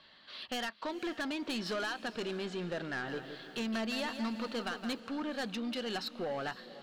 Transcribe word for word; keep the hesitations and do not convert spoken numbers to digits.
Era completamente isolata per i mesi invernali e Maria non poteva neppure raggiungere la scuola,